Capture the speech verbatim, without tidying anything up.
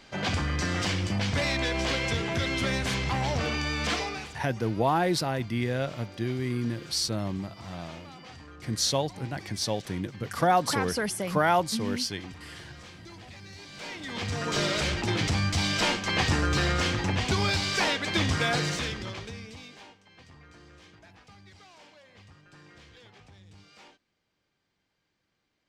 Had the wise idea of doing some uh, consult, or not consulting, but crowdsourcing. Crowdsourcing. Crowdsourcing. Mm-hmm.